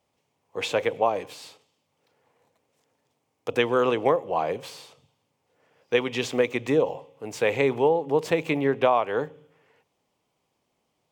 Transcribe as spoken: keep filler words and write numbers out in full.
or second wives. But they really weren't wives. They would just make a deal and say, hey, we'll we'll take in your daughter